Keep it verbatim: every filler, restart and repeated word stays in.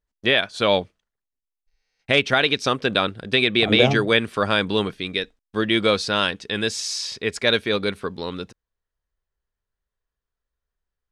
Yeah, so, hey, try to get something done. I think it'd be a I'm major down. win for Chaim Bloom if he can get Verdugo signed. And this, it's got to feel good for Bloom that